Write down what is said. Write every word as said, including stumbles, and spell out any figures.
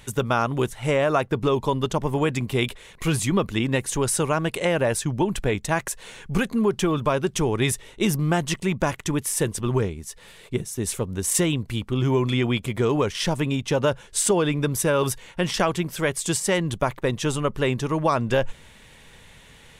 The man with hair like the bloke on the top of a wedding cake, presumably next to a ceramic heiress who won't pay tax, Britain, we're told by the Tories, is magically back to its sensible ways. Yes, this from the same people who only a week ago were shoving each other, soiling themselves and shouting threats to send backbenchers on a plane to Rwanda.